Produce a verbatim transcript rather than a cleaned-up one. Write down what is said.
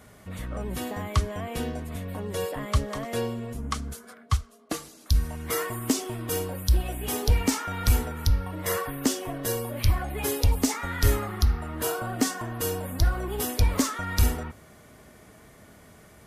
On the sideline, from the sideline. I see the tears in your eyes, and I feel we're held inside. Hold up, there's no need to hide.